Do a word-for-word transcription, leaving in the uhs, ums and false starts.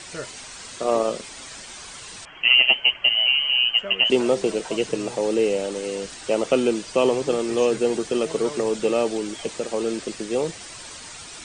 Sure. اه دي مناسبة الحاجات اللي حواليا يعني يعني اخلي الصالة مثلا اللي هو زي ما قلت لك الركنة والدولاب والحتة اللي حوالين التلفزيون.